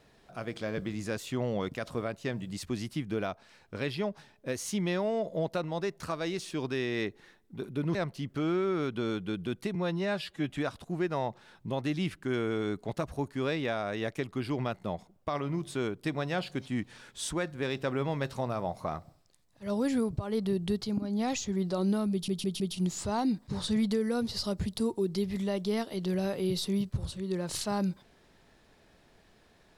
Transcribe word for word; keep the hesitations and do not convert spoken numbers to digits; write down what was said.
Avec la labellisation quatre-vingtième du dispositif de la région, Siméon, on t'a demandé de travailler sur des... de, de nous un petit peu de, de, de témoignages que tu as retrouvés dans, dans des livres que, qu'on t'a procurés il y a, il y a quelques jours maintenant. Parle-nous de ce témoignage que tu souhaites véritablement mettre en avant. Hein. Alors oui, je vais vous parler de deux témoignages, celui d'un homme et d'une femme. Pour celui de l'homme, ce sera plutôt au début de la guerre et, de la, et celui pour celui de la femme,